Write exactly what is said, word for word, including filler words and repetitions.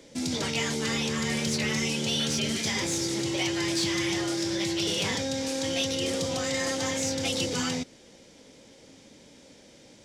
Pluck out my eyes, grind me to dust. Bear my child, lift me up, make you one of us, make you part.